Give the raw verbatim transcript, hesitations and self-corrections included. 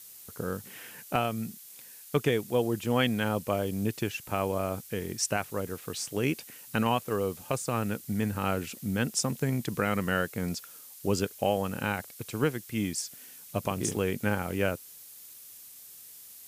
Um, okay, well, we're joined now by Nitish Pahwa, a staff writer for Slate and author of Hasan Minhaj Meant Something to Brown Americans. Was It All an Act? A terrific piece up on Slate now. Yeah.